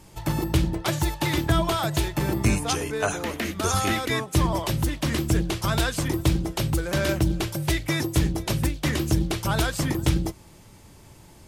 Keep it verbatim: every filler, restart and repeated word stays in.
دي جي أحمد الدخيل.